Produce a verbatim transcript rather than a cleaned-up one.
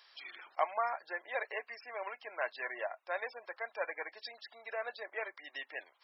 Amma jam'iyyar A P C mai mulkin Najeriya ta nesanta kanta daga rikicin cikin gida na jam'iyyar P D P